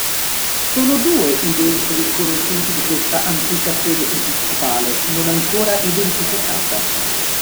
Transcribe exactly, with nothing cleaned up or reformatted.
Sono due i veri riconoscenti di questa antica fede episcopale, non ancora identificata.